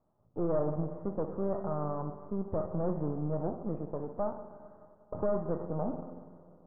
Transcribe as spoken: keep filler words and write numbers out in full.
Et euh, je me suis fait tatouer un petit personnage de Nero, mais je ne savais pas quoi exactement.